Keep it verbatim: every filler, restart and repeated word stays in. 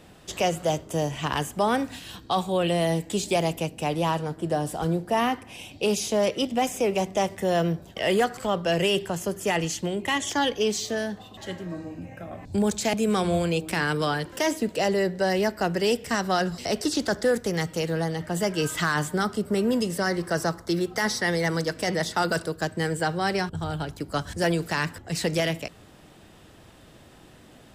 Kezdett házban, ahol kisgyerekekkel járnak ide az anyukák, és itt beszélgettek Jakab Réka szociális munkással, és Csedima Mónikával. Csedima Mónikával. Kezdjük előbb Jakab Rékával. Egy kicsit a történetéről ennek az egész háznak. Itt még mindig zajlik az aktivitás, remélem, hogy a kedves hallgatókat nem zavarja. Hallhatjuk az anyukák és a gyerekek